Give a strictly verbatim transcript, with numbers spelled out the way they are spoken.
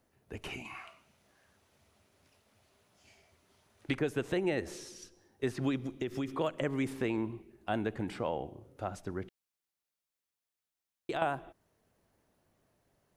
the King. Because the thing is, is we've, if we've got everything under control, Pastor Richard, we are